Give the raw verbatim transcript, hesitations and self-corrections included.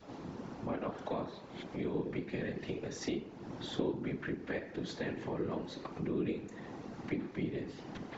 But of course, you will be guaranteed a seat, so be prepared to stand for long during peak periods.